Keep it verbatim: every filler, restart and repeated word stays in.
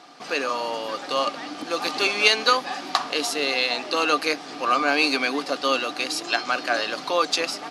Pero todo lo que estoy viendo es en eh, todo lo que es, por lo menos a mí que me gusta todo lo que es las marcas de los coches.